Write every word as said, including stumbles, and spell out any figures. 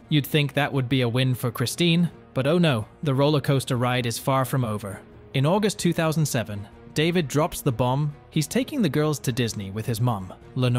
You'd think that would be a win for Christine, but oh no, the roller coaster ride is far from over. In August two thousand seven, David drops the bomb. He's taking the girls to Disney with his mom, Lenore.